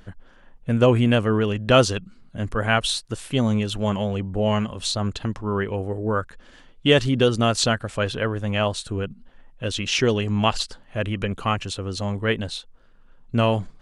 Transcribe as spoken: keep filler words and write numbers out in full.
And though he never really does it, and perhaps the feeling is one only born of some temporary overwork, yet he does not sacrifice everything else to it, as he surely must had he been conscious of his own greatness. No,